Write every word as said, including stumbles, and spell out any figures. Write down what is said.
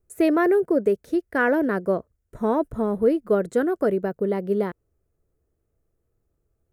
ସେମାନଙ୍କୁ ଦେଖି କାଳନାଗ ଫଁ ଫଁ ହୋଇ ଗର୍ଜନ କରିବାକୁ ଲାଗିଲା ।